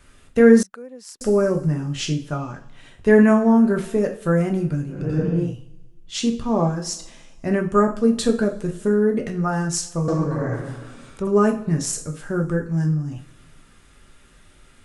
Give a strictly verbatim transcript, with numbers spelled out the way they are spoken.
They're as good as spoiled now, she thought. They're no longer fit for anybody but me. She paused and abruptly took up the third and last photograph, the likeness of Herbert Linley.